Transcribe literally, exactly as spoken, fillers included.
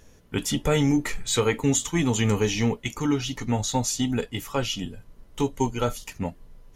Le Tipaimukh serait construit dans une région écologiquement sensible et fragile, topographiquement.